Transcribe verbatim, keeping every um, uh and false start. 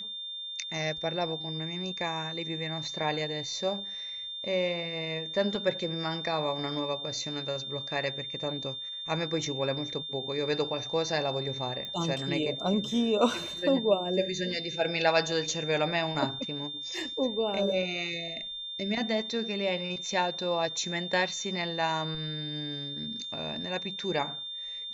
eh, parlavo con una mia amica, lei vive in Australia adesso, e tanto perché mi mancava una nuova passione da sbloccare, perché tanto a me poi ci vuole molto poco, io vedo qualcosa e la voglio fare, cioè non è Anch'io, che anch'io, c'è bisogno, c'è uguale, bisogno di farmi il lavaggio del cervello, a me è un attimo. uguale. E, e mi ha detto che lei ha iniziato a cimentarsi nella, mm, eh, nella pittura,